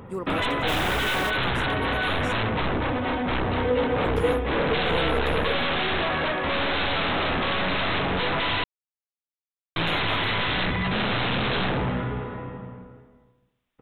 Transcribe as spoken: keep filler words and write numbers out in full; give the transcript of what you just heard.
julkaistu